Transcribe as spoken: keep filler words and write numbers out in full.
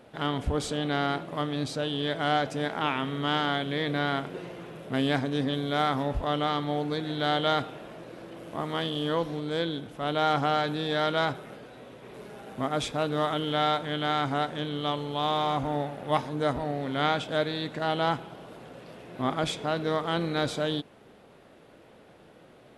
أنفسنا ومن سيئات أعمالنا، من يهده الله فلا مضل له ومن يضلل فلا هادي له، وأشهد أن لا إله إلا الله وحده لا شريك له، وأشهد أن سيدنا